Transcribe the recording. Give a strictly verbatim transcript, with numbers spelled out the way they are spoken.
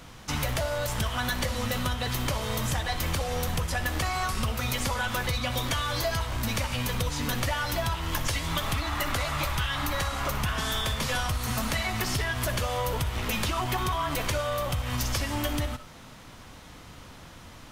이유가 뭐냐고 지치는 내